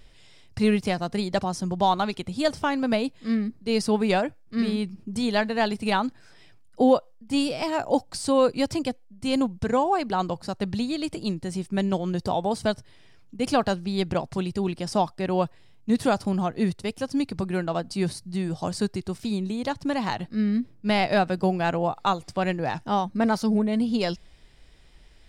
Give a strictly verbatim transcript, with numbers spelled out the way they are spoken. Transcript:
prioriterat att rida passen på banan, vilket är helt fine med mig. Mm. Det är så vi gör. Mm. Vi dealar det där lite grann. Och det är också, jag tänker att det är nog bra ibland också att det blir lite intensivt med någon utav oss, för att det är klart att vi är bra på lite olika saker, och nu tror jag att hon har utvecklats mycket på grund av att just du har suttit och finlirat med det här. Mm. Med övergångar och allt vad det nu är. Ja, men alltså hon är en helt